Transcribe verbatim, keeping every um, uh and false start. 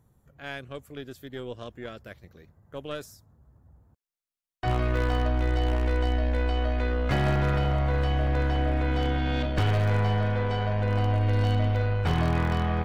and hopefully this video will help you out technically. God bless.